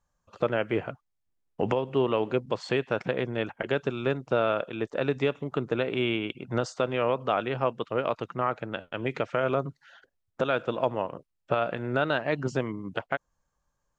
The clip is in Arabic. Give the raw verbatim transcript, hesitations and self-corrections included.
اقتنع بيها. وبرضه لو جيت بصيت هتلاقي ان الحاجات اللي انت اللي اتقالت ديت ممكن تلاقي ناس تانية رد عليها بطريقة تقنعك ان امريكا فعلا طلعت القمر. فان انا اجزم بحاجة